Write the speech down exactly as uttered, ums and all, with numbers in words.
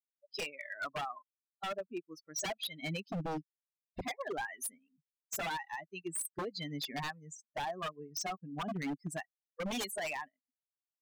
care about other people's perception, and it can be paralyzing. So I, I think it's good, Jen, that you're having this dialogue with yourself and wondering, because for me, it's like, I,